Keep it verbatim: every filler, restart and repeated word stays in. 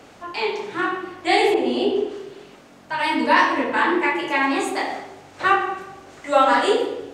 and hop. Dari sini tangan juga ke depan, kaki kanannya step, hop dua kali,